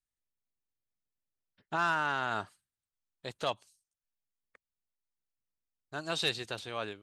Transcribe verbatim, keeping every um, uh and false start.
Ah, stop. No, no sé si estás igual.